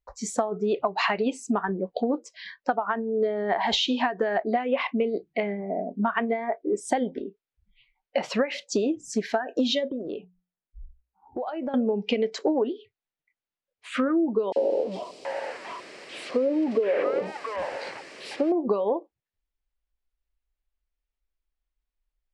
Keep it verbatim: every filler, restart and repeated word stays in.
اقتصادي أو حريص مع النقود. طبعا هالشيء هذا لا يحمل معنى سلبي. thrifty صفة إيجابية. وأيضا ممكن تقول frugal frugal frugal